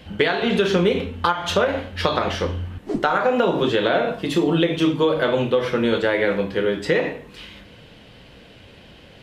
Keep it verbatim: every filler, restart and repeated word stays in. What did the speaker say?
বিয়াল্লিশ দশমিক আট ছয় শতাংশ। তারাকান্দা উপজেলার কিছু উল্লেখযোগ্য এবং দর্শনীয় জায়গার মধ্যে রয়েছে